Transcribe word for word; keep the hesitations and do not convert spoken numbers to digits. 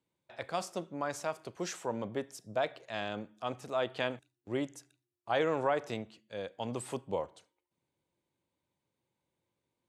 I accustomed myself to push from a bit back um, until I can read iron writing uh, on the footboard.